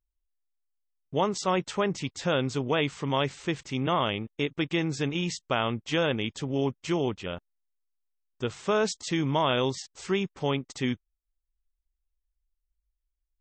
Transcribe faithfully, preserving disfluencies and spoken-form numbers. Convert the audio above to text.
Once I twenty turns away from I fifty-nine, it begins an eastbound journey toward Georgia. The first two miles (three point two